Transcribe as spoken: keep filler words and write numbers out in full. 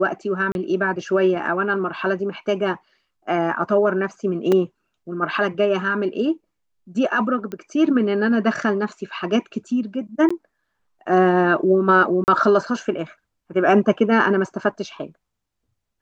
دلوقتي وهعمل ايه بعد شويه، او انا المرحله دي محتاجه آه، اطور نفسي من ايه، والمرحله الجايه هعمل ايه. دي ابرك بكتير من ان انا ادخل نفسي في حاجات كتير جدا آه، وما وما اخلصهاش في الاخر. هتبقى انت كده انا ما استفدتش حاجه.